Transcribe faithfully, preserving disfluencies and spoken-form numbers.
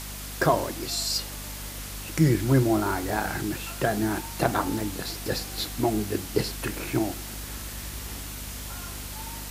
Calice. Excuse-moi mon langage, mais je suis tanné en tabarnak de ce monde de destruction.